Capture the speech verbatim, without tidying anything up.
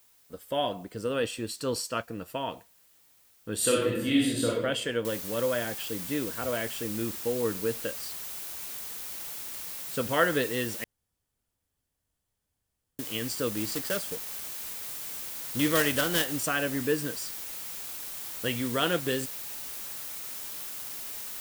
the fog, because otherwise she was still stuck in the fog. I was so confused and so frustrated, like, what do I actually do? How do I actually move forward with this? So part of it is and still be successful. You've already done that inside of your business. Like, you run a business